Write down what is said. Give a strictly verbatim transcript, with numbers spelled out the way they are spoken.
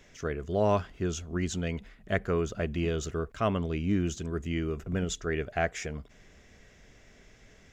Administrative law, his reasoning echoes ideas that are commonly used in review of administrative action.